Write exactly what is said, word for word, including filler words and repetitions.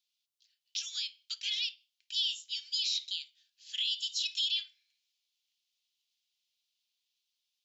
Джой, покажи песню Мишки Фредди четыре.